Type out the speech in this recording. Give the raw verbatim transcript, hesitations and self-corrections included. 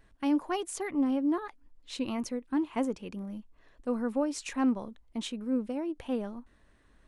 "I am quite certain I have not," she answered unhesitatingly, though her voice trembled and she grew very pale.